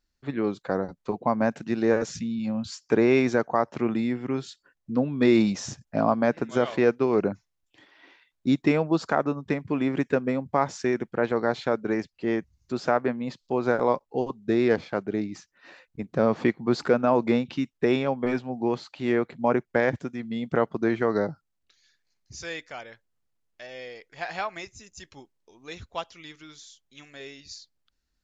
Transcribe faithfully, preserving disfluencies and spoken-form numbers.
Maravilhoso, cara. Tô com a meta de ler assim uns três a quatro livros num mês. É uma meta Uau. desafiadora. E tenho buscado no tempo livre também um parceiro para jogar xadrez, porque tu sabe, a minha esposa ela odeia xadrez. Então eu fico buscando alguém que tenha o mesmo gosto que eu, que more perto de mim para poder jogar. Sei, cara. É, re- realmente, tipo, ler quatro livros em um mês.